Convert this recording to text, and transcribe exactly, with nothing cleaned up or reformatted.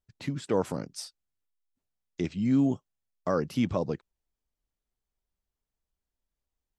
two storefronts. If you are a TeePublic